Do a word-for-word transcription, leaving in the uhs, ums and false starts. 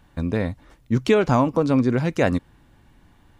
근데 육 개월 당원권 정지를 할 게 아니고